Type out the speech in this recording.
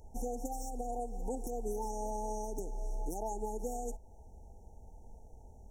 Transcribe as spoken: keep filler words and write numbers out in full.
ففعل ربك بالعاد إرم ذات